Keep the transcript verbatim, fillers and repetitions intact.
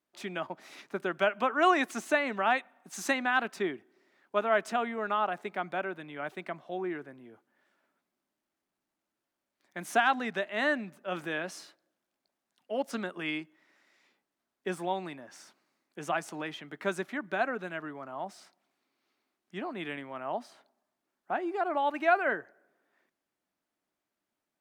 you know that they're better. But really, it's the same, right? It's the same attitude. Whether I tell you or not, I think I'm better than you. I think I'm holier than you. And sadly, the end of this, ultimately, is loneliness, is isolation. Because if you're better than everyone else, you don't need anyone else, right? You got it all together.